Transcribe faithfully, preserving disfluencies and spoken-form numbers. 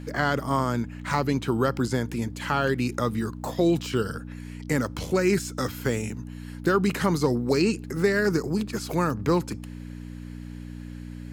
Add on having to represent the entirety of your culture in a place of fame. There becomes a weight there that we just weren't built to.